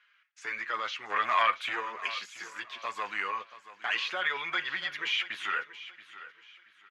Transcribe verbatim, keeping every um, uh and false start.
Sendikalaşma oranı artıyor, eşitsizlik azalıyor. Ya işler yolunda gibi gitmiş bir süre.